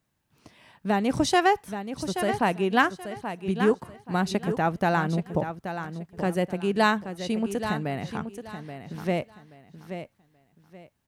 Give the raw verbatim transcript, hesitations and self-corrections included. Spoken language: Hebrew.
ואני חושבת, שאתה צריך להגיד לה, בדיוק מה שכתבת לנו פה. כזה תגיד לה, שהיא מוצאת חן בעיניך.